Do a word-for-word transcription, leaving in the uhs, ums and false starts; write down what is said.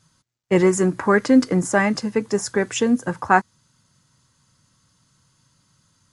It is important in scientific descriptions of classification.